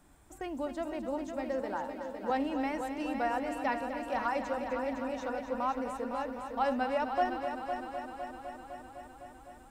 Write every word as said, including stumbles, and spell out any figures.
सिंह गुर्जर ने bronze medal दिलाया। वहीं मेंस टी बयालीस कैटेगरी के हाई जंप इवेंट में शरद कुमार ने सिल्वर और मरियप्पन